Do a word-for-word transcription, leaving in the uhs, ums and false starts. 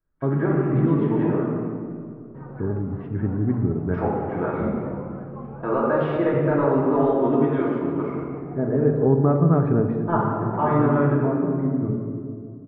Tabii canım, şimdi iki filmi. Yani ikinci filmini bilmiyorum ben. Çok güzel. Ya zaten Shrek'ten alıntı olduğunu biliyorsundur. Yani evet, onlardan aşina bir şey. Ha, aynen öyle. Bilmiyorum.